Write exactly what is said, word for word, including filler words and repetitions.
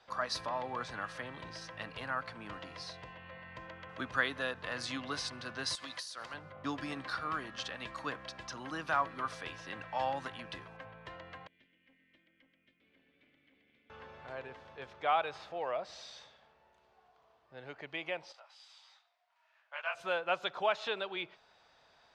Christ followers in our families and in our communities. We pray that as you listen to this week's sermon, you'll be encouraged and equipped to live out your faith in all that you do. All right, if, if God is for us, then who could be against us? All right, that's the, that's the question that we